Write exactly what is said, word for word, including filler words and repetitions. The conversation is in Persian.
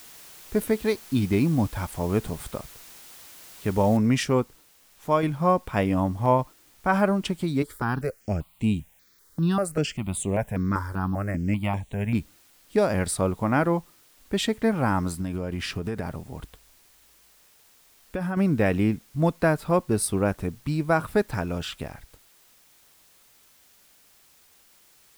به فکر ایده‌ای متفاوت افتاد که با اون میشد فایل‌ها، پیام‌ها و هر اونچه که یک فرد عادی نیاز داشت که به صورت محرمانه نگهداری یا ارسال کنه رو به شکل رمزنگاری شده در آورد. به همین دلیل مدت‌ها به صورت بی‌وقفه تلاش کرد.